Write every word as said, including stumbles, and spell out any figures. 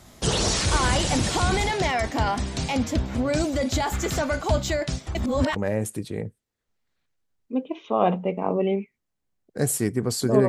I am Common America, and to prove the justice of our culture, we'll... Domestici. Ma che forte, cavoli. Eh sì, ti posso dire